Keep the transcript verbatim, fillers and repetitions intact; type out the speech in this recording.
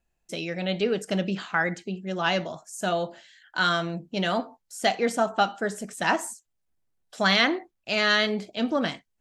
say you're going to do, it's going to be hard to be reliable. So, um, you know, set yourself up for success, plan and implement.